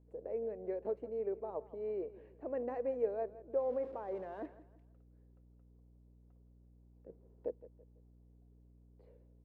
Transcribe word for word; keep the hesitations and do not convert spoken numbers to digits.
จะได้เงินเยอะเท่าที่นี่หรือเปล่าพี่ถ้ามันได้ไม่เยอะโดไม่ไปนะแต่